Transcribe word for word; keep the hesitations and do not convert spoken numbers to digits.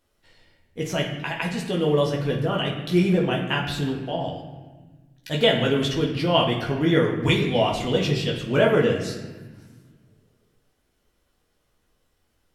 It's like, I, I just don't know what else I could have done. I gave it my absolute all. Again, whether it was to a job, a career, weight loss, relationships, whatever it is.